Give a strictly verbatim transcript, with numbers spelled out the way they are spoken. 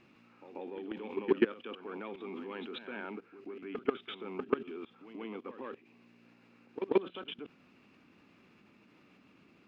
Although we don't know yet just where Nelson's going to stand, with the Dierks and Bridges wing of the party. Well, such